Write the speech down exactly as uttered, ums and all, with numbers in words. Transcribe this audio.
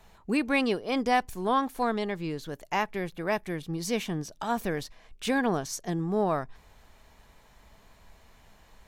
We bring you in-depth, long-form interviews with actors, directors, musicians, authors, journalists, and more.